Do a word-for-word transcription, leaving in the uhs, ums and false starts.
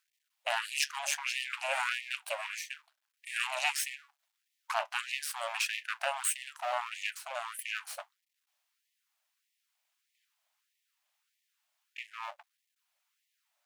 Yani hiç konuşmayacağım ama aynı konuşuyor. İnanmayacaksın ya. Kaldıracaksın ama şey yapamazsın ya. Kalamayacaksın, anlatacaksın.